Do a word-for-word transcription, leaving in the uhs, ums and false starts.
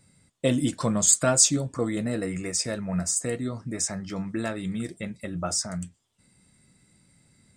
El iconostasio proviene de la iglesia del monasterio de San John Vladimir en Elbasan.